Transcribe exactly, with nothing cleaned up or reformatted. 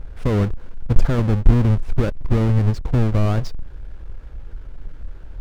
forward, a terrible brooding threat glowing in his cold eyes.